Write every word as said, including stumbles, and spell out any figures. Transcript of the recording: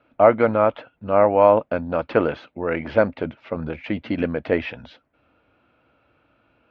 Argonaut, Narwhal, and Nautilus were exempted from the treaty limitations.